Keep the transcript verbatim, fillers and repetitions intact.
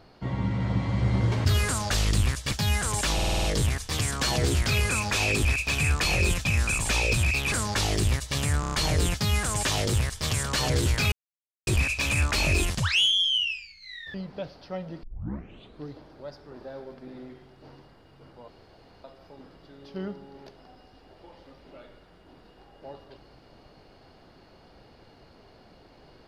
The best trained Westbury. Westbury, that would be what? Platform two. Two. Portsmouth.